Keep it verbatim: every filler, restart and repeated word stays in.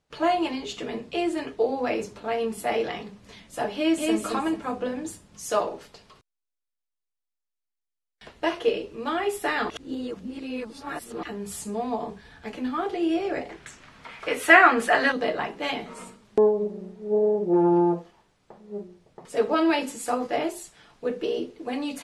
Playing an instrument isn't always plain sailing, so here's, here's some common problems solved. Becky, my sound and small. I can hardly hear it. It sounds a little bit like this. So one way to solve this would be when you